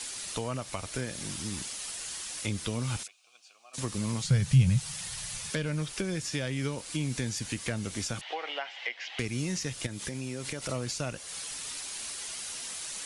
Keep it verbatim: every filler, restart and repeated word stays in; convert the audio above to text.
toda la parte, en todos los aspectos del ser humano, porque uno no se detiene, pero en ustedes se ha ido intensificando, quizás por las experiencias que han tenido que atravesar